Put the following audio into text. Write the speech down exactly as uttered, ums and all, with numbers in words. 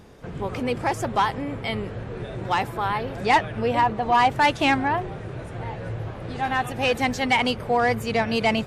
Well, can they press a button and Wi-Fi? Yep, we have the Wi-Fi camera. You don't have to pay attention to any cords. You don't need anything.